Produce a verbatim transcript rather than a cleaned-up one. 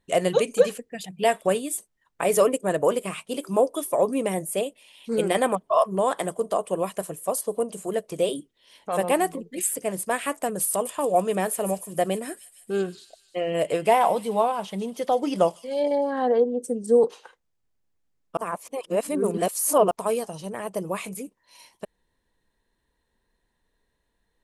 انا البنت دي فكره شكلها كويس. عايزه اقول لك، ما انا بقول لك هحكي لك موقف عمري ما هنساه. ان مم. انا ما شاء الله انا كنت اطول واحده في الفصل وكنت في اولى ابتدائي. خلاص. فكانت المس كان اسمها حتى مش صالحه، وعمري ما هنسى الموقف ده منها. مم. آه، ارجعي اقعدي ورا عشان انتي طويله. ايه على قلة الذوق. عارفه رافع من مم. نفسي ولا تعيط عشان قاعده لوحدي.